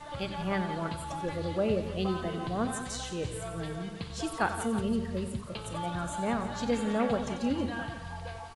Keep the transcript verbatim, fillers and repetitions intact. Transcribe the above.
Aunt Hannah wants to give it away if anybody wants it, she explained. She's got so many crazy books in the house now, she doesn't know what to do with them.